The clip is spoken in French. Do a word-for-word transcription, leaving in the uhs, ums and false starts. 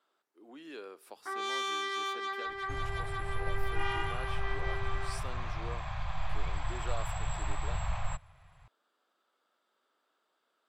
Oui, heu, forcément, j'ai j'ai fait le calcul. Je pense que sur la feuille de match, il y aura que cinq joueurs qui auront déjà affronté les Blacks.